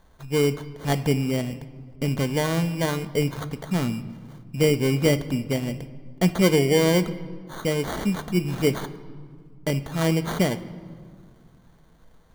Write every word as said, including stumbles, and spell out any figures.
Words had been read. In the long, long age to come, they will yet be read, until the world shall cease to exist, and time itself